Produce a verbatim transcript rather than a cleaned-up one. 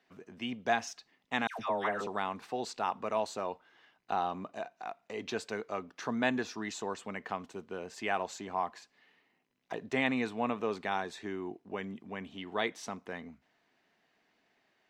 the best N F L writers around, full stop, but also um, a, a, just a, a tremendous resource when it comes to the Seattle Seahawks. Danny is one of those guys who, when when he writes something,